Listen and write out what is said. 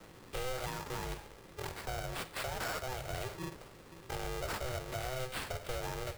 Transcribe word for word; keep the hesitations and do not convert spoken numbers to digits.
Around my curve just slightly, and the curve merge, but around the